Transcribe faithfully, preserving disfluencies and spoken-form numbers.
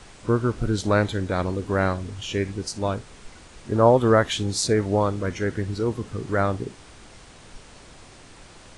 Burger put his lantern down on the ground and shaded its light, in all directions save one by draping his overcoat round it.